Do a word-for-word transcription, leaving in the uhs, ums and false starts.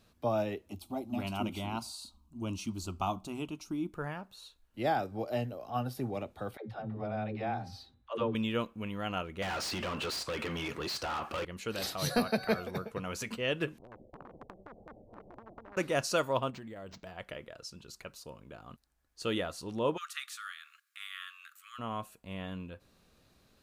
but it's right next Ran to Ran out of tree. gas when she was about to hit a tree, perhaps? Yeah, well, and honestly, what a perfect time to run out of gas. Although when you don't, when you run out of gas, you don't just like immediately stop. Like I'm sure that's how I thought cars worked when I was a kid. The gas several hundred yards back, I guess, and just kept slowing down. So yeah, so Lobo takes her in, and Vornoff and